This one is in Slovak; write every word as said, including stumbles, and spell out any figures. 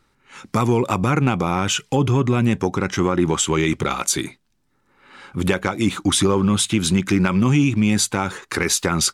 Pavol a Barnabáš odhodlane pokračovali vo svojej práci. Vďaka ich usilovnosti vznikli na mnohých miestach kresťanské